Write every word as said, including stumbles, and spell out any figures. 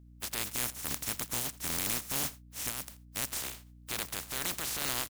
Big gift from Typical to Meaningful. Shop Etsy. Get up to thirty percent off